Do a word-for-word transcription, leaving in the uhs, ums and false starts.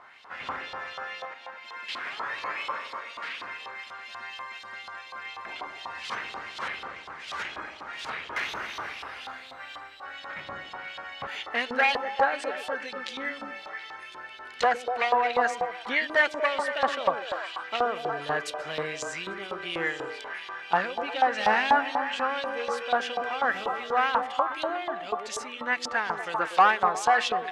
And that does it for the Gear Death Blow, I guess, Gear Death Blow special of Let's Play Xenogears. I hope you guys have enjoyed this special part. Hope you laughed, hope you learned. Hope to see you next time for the final session